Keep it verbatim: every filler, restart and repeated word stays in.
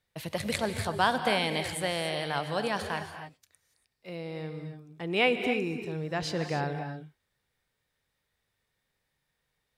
איך בכלל התחברתן? איך זה לעבוד יחד? אני הייתי תלמידה של גל.